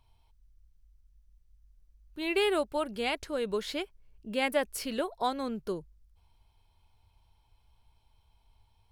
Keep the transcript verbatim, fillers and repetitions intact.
পিঁড়ের ওপর গ্যাঁট হয়ে বসে গ্যাঁজাচ্ছিল অনন্ত।